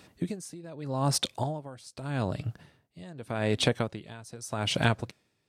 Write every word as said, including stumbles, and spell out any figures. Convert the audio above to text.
you can see that we lost all of our styling. And if I check out the asset slash application,